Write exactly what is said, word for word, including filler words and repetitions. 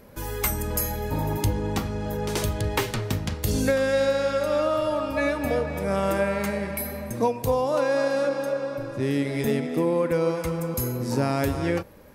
Nếu nếu một ngày không có em thì niềm cô đơn dài như